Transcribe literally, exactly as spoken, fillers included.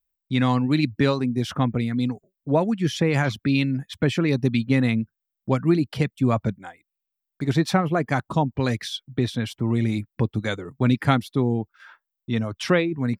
you know, and really building this company, I mean, what would you say has been, especially at the beginning, what really kept you up at night? Because it sounds like a complex business to really put together when it comes to, you know, trade, when it